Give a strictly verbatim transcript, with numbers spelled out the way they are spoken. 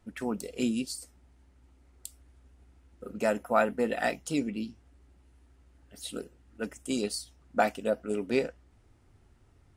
or toward the east. But we got quite a bit of activity. Let's look, look at this. Back it up a little bit.